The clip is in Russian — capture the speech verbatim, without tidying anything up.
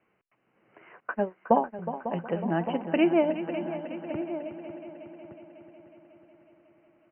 Hello, это значит привет.